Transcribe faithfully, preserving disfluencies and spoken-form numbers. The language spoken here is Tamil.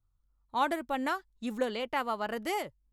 ஆர்டர் பண்ணா இவ்ளோ லேட்டாவா வர்றது?